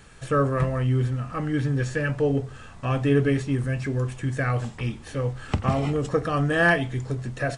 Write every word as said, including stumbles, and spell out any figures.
server I want to use, and I'm using the sample uh, database, the AdventureWorks two thousand eight. So uh, I'm going to click on that. You can click the test